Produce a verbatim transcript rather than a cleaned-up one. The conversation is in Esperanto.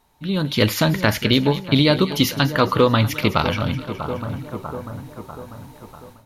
Biblion kiel sankta skribo, ili adoptis ankaŭ kromajn skribaĵojn.